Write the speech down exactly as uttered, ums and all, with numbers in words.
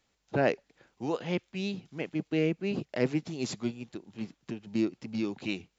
right? Work happy, make people happy, everything is going to be to be to be okay.